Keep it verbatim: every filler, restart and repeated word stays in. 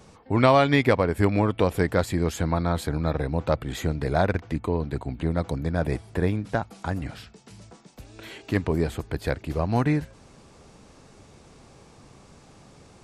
Un Navalny que apareció muerto hace casi dos semanas en una remota prisión del Ártico donde cumplió una condena de treinta años. ¿Quién podía sospechar que iba a morir?